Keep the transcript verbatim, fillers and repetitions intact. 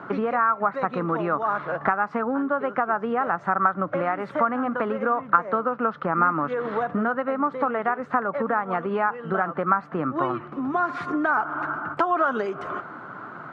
diera agua hasta que murió. Cada segundo de cada día las armas nucleares ponen en peligro a todos los que amamos. No debemos tolerar esta locura, añadía, durante más tiempo.